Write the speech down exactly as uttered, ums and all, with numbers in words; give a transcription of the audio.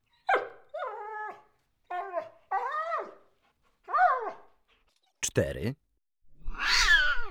Cztery.